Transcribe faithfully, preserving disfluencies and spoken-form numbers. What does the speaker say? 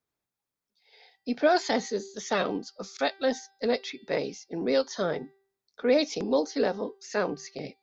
He processes the sounds of fretless electric bass in real time, creating multi-level soundscape.